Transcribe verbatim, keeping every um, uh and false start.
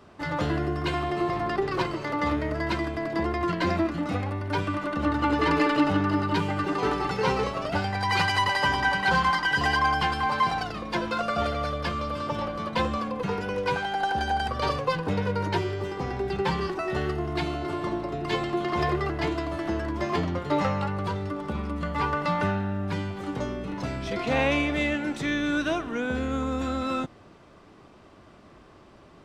She came into the room.